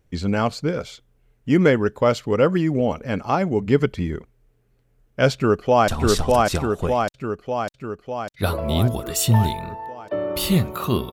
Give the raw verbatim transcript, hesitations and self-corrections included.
He's announced this: "You may request whatever you want, and I will give it to you." Esther replied, to reply, to reply, to reply, to reply, 让您我的心灵片刻